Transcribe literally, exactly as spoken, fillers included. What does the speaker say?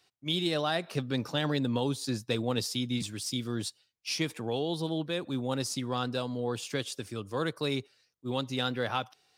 media alike have been clamoring the most is they want to see these receivers shift roles a little bit. We want to see Rondale Moore stretch the field vertically. We want DeAndre Hopkins